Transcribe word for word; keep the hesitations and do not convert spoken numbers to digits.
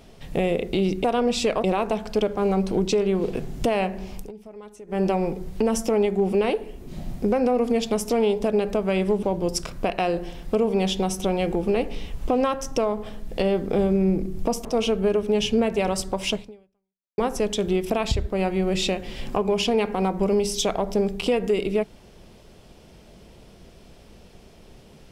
I staramy się o radach, które Pan nam tu udzielił. Te informacje będą na stronie głównej, będą również na stronie internetowej w w w kropka pobuck kropka p l, również na stronie głównej. Ponadto po to, żeby również media rozpowszechniły informacje, czyli w prasie pojawiły się ogłoszenia Pana Burmistrza o tym, kiedy i w jaki